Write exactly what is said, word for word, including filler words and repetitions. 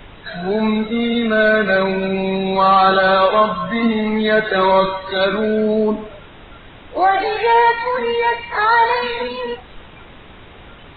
هم إيمانا وعلى ربهم يتوكلون وإذا تليت عليهم